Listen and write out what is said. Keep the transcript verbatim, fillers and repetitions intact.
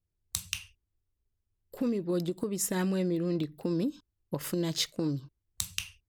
kumi bw'ogikubisaamu emirundi kkumi ofuna kikumi.